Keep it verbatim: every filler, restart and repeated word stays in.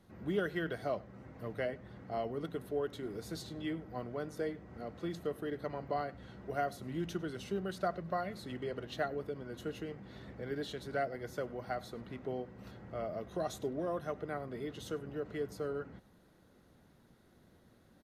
We are here to help, okay? Uh, we're looking forward to assisting you on Wednesday. Uh, please feel free to come on by. We'll have some YouTubers and streamers stopping by, so you'll be able to chat with them in the Twitch stream. In addition to that, like I said, we'll have some people uh, across the world helping out on the Asia server and European server.